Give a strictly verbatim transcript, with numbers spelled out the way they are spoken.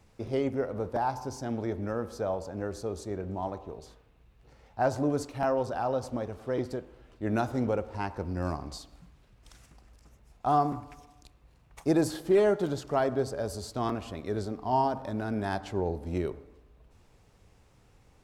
behavior of a vast assembly of nerve cells and their associated molecules. As Lewis Carroll's Alice might have phrased it, you're nothing but a pack of neurons. Um, it is fair to describe this as astonishing. It is an odd and unnatural view.